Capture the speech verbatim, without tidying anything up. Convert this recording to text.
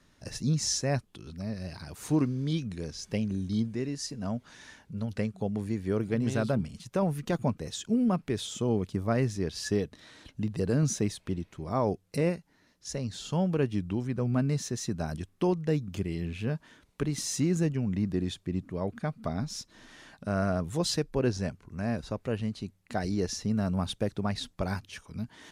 insetos, né? Formigas têm líderes, senão não tem como viver organizadamente. Mesmo. Então, o que acontece? Uma pessoa que vai exercer liderança espiritual é, sem sombra de dúvida, uma necessidade. Toda igreja precisa de um líder espiritual capaz. Uh, você, por exemplo, né, só para a gente cair assim na, num aspecto mais prático, né,